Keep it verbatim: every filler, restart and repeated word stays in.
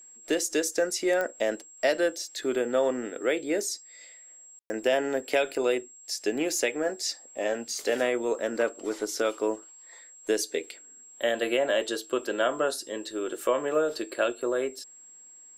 this distance here and add it to the known radius, and then calculate the new segment, and then I will end up with a circle this big. And again, I just put the numbers into the formula to calculate